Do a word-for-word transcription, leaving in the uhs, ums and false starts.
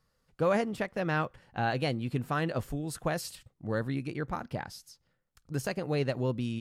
Go ahead and check them out. Uh, again, you can find A Fool's Quest wherever you get your podcasts. The second way that we'll be